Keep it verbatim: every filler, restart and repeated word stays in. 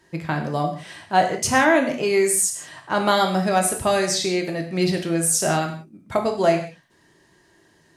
who came along. Uh, Taryn is a mum who I suppose she even admitted was uh, probably